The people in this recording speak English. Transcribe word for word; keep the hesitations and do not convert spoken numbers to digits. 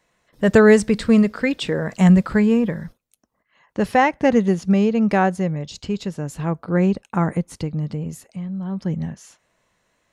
that there is between the creature and the Creator. The fact that it is made in God's image teaches us how great are its dignities and loveliness.